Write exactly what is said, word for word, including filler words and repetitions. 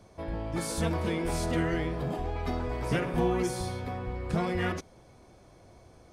There's something stirring. Is that a voice calling out?